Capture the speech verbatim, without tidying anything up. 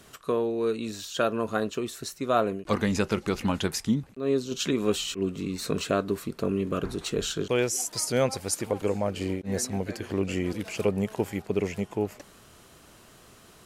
i z Czarną Hańczą i z festiwalem. Organizator Piotr Malczewski. No jest życzliwość ludzi, sąsiadów i to mnie bardzo cieszy. To jest fascynujący festiwal, gromadzi niesamowitych ludzi i przyrodników i podróżników.